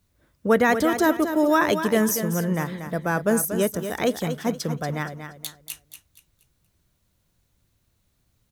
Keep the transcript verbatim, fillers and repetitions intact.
Wadatau ta fi kowa a gidansu murna da babansu ya tafi aikin hajjin bana.